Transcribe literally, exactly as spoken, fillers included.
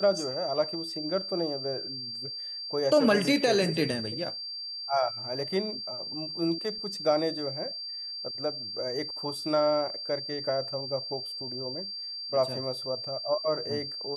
जो है, हालांकि वो सिंगर तो नहीं है, वे, वे, कोई तो ऐसे मल्टी म्यूजिक टैलेंटेड है भैया। हाँ हाँ, लेकिन अ, उन- उनके कुछ गाने जो हैं, मतलब अ, एक हुस्ना करके एक आया था उनका कोक स्टूडियो में, बड़ा अच्छा। फेमस हुआ था। और और हाँ। एक